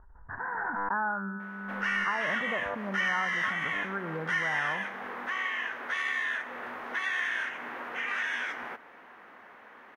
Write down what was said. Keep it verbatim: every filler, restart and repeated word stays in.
Um, I ended up seeing neurologist number three as well.